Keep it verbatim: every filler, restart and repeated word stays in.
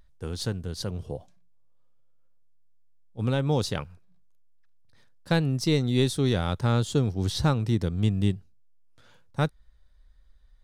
得胜的生活。我们来默想，看见约书亚他顺服上帝的命令，他